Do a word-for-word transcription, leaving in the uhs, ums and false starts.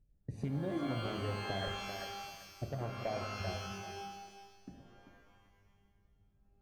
しんどいもんな、絶対。頭使うしさ。